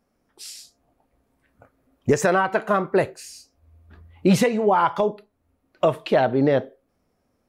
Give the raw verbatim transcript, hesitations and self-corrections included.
There's another complex. It's a walkout of cabinet.